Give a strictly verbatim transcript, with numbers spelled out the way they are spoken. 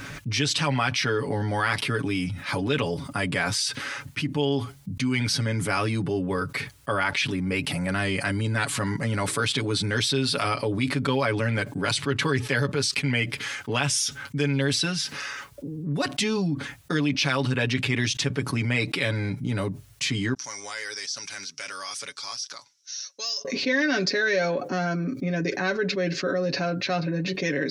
just how much, or, or more accurately, how little, I guess, people doing some invaluable work are actually making. And I, I mean that from, you know, first it was nurses. Uh, a week ago, I learned that respiratory therapists can make less than nurses. What do early childhood educators typically make? And, you know, to your point, why are they sometimes better off at a Costco? Well, here in Ontario, um, you know, the average wage for early childhood educators